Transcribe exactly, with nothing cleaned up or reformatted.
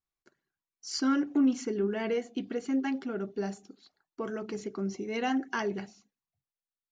Son unicelulares y presentan cloroplastos, por lo que se consideran algas.